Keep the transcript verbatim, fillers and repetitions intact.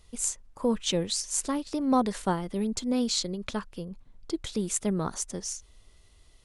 Courtiers slightly modify their intonation in clucking to please their masters.